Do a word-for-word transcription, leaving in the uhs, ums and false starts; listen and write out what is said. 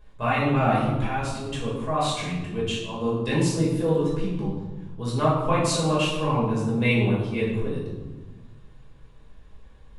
By and by he passed into a cross street which, although densely filled with people, was not quite so much thronged as the main one he had quitted.